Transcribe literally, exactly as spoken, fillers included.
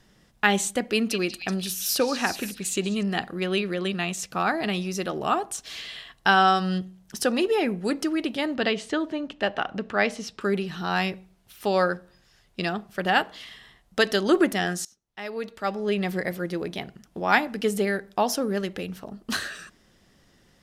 I step into it. I'm just so happy to be sitting in that really, really nice car, and I use it a lot. Um, so maybe I would do it again, but I still think that the, the price is pretty high for, you know, for that. But the Louboutins, I would probably never ever do again. Why? Because they're also really painful.